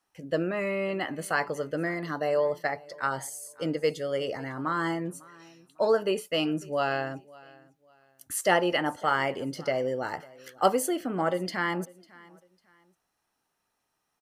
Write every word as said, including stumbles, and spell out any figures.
the moon, the cycles of the moon, how they all affect us individually and our minds. All of these things were studied and applied into daily life. Obviously, for modern times,